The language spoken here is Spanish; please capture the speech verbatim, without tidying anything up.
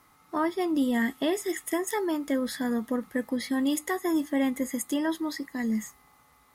Hoy en día es extensamente usado por percusionistas de diferentes estilos musicales.